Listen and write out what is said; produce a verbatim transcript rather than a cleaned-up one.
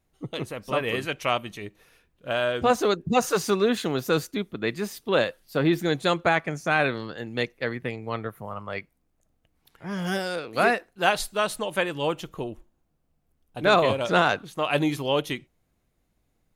I said, bloody, it is a trapeze. Um, plus, it was, plus the solution was so stupid. They just split. So he's going to jump back inside of him and make everything wonderful. And I'm like, uh, what? Yeah, that's that's not very logical. I don't no, get it. it's not. It's not in his logic.